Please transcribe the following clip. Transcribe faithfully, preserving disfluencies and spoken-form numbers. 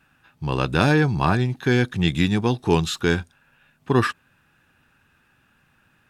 молодая маленькая княгиня Болконская, прош...